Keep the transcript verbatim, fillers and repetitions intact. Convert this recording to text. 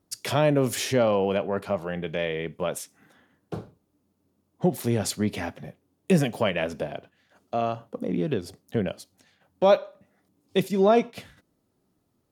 kind of show that we're covering today, but hopefully us recapping it isn't quite as bad. Uh, but maybe it is. Who knows? But if you like